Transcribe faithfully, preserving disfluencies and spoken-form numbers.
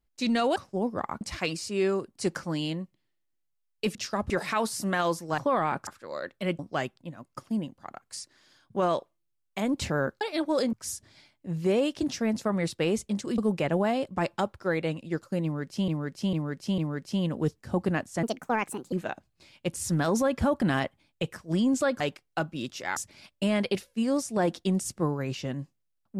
Do you know what Clorox entice you to clean? If you drop your house smells like Clorox afterward, and it like, you know, cleaning products. Well, enter, it will, they can transform your space into a go getaway by upgrading your cleaning routine, routine, routine, routine with coconut scented Clorox Scentiva. It smells like coconut. It cleans like, like a beach house, and it feels like inspiration.